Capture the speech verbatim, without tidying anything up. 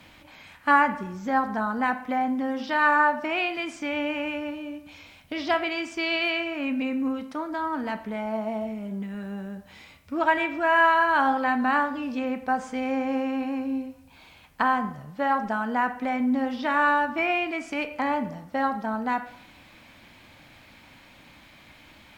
À dix heures dans la plaine, j'avais laissé, j'avais laissé mes moutons dans la plaine pour aller voir la mariée passer. À neuf heures dans la plaine, j'avais laissé, à neuf heures dans la plaine.